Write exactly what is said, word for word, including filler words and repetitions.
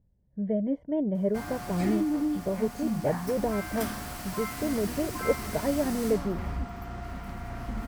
Venice में नहरों का पानी बहुत ही बदबूदार था, जिससे मुझे उबकाई आने लगी।